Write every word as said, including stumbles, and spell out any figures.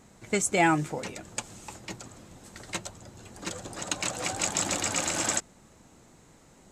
this down for you.